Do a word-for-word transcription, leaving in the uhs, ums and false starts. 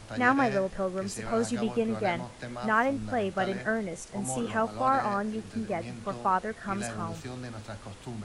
Now, my little pilgrim, suppose you begin again, not in play but in earnest, and see how far on you can get before Father comes home.